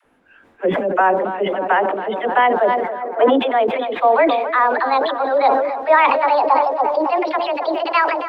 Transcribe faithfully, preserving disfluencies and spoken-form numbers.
Push the back, push the back, push the back, but we need to now push it forward um, and let people know that we are a study that is infrastructure that needs development.